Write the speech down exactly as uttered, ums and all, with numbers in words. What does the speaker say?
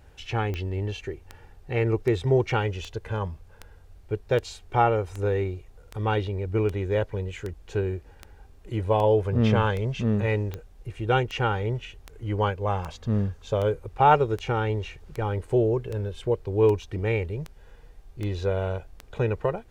change in the industry. And look, there's more changes to come, but that's part of the amazing ability of the apple industry to evolve and mm. change, mm. and if you don't change, you won't last. Mm. So a part of the change going forward, and it's what the world's demanding, is a cleaner product.